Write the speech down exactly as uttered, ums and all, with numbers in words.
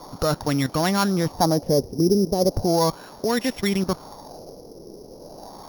book when you're going on your summer trips, reading by the pool, or just reading before